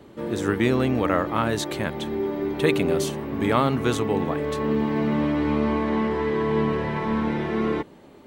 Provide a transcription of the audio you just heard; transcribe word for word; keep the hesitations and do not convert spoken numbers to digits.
is revealing what our eyes can't, taking us beyond visible light.